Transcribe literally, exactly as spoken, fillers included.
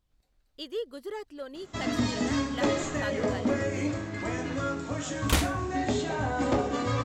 ఇది గుజరాత్లోని కచ్ జిల్లా లఖనూ తాలూకాలో ఉంది.